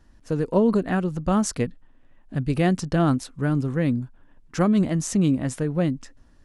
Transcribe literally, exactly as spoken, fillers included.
So they all got out of the basket and began to dance round the ring, drumming and singing as they went.